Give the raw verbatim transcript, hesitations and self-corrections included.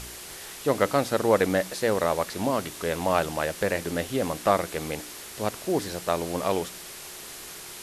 jonka kanssa ruodimme seuraavaksi maagikkojen maailmaa ja perehdymme hieman tarkemmin tuhatkuusisataaluvun alusta